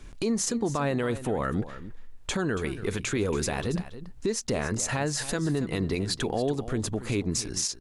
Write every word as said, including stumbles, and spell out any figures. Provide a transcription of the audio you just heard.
In simple binary form, ternary if a trio is added, this dance has feminine endings to all the principal cadences.